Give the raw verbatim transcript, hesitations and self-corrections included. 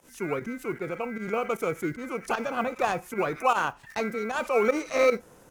สวยที่สุดแกจะต้องดีเลิศประเสริฐสีที่สุดฉันจะทำให้แกสวยกว่าแองเจลิน่าโจลี่เอง